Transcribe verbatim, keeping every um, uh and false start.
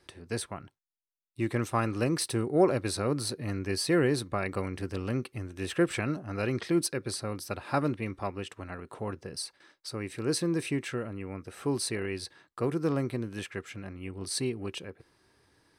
to this one. You can find links to all episodes in this series by going to the link in the description, and that includes episodes that haven't been published when I record this. So if you listen in the future and you want the full series, go to the link in the description and you will see which episode.